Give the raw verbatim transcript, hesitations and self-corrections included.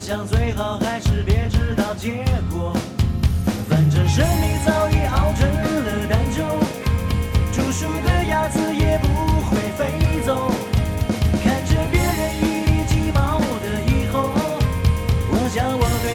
想最好还是别知道结果，反正生命早已熬成了蛋粥，煮熟的鸭子也不会飞走。看着别人一地鸡毛的以后，我想我对